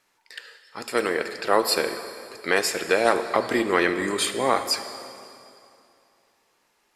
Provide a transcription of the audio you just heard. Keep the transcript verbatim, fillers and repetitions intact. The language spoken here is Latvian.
Atvainojiet, ka traucēju, bet mēs ar dēlu apbrīnojam jūsu lāci.